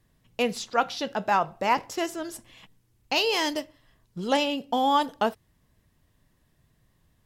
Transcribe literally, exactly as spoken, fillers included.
instruction about baptisms, and laying on of